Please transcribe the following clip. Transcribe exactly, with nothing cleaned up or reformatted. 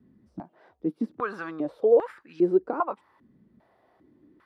То есть использование слов, языка